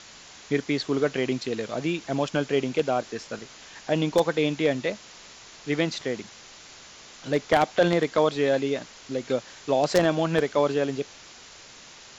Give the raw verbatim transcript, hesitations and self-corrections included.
మీరు పీస్ఫుల్గా ట్రేడింగ్ చేయలేరు. అది ఎమోషనల్ ట్రేడింగ్కే దారి తీస్తుంది. అండ్ ఇంకొకటి ఏంటి అంటే రివెంజ్ ట్రేడింగ్. లైక్ క్యాపిటల్ని రికవర్ చేయాలి, లైక్ లాస్ అయిన అమౌంట్ని రికవర్ చేయాలని చెప్పి